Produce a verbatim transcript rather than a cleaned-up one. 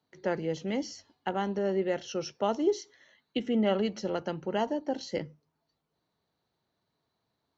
victòries més, a banda de diversos podis, i finalitza la temporada tercer.